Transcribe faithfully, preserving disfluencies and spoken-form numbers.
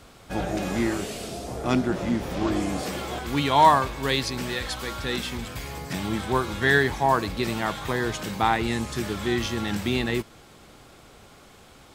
Year under Hugh Freeze. We are raising the expectations, and we've worked very hard at getting our players to buy into the vision and being able